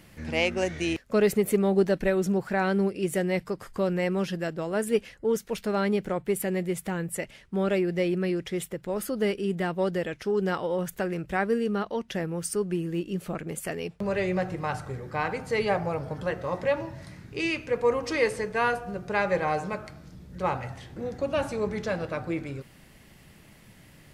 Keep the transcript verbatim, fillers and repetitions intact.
pregledi. Korisnici mogu da preuzmu hranu i za nekog ko ne može da dolazi uz poštovanje propisane distance. Moraju da imaju čiste posude i da vode računa o ostalim pravilima o čemu su bili informisani. Moraju imati masku i rukavice, ja moram komplet opremu i preporučuje se da prave razmak dva metra. Kod nas je uobičajeno tako i bilo.